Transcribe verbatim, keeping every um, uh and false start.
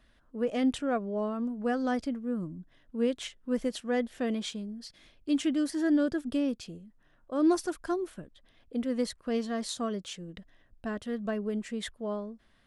We enter a warm, well-lighted room, which, with its red furnishings, introduces a note of gaiety, almost of comfort, into this quasi-solitude, battered by wintry squall,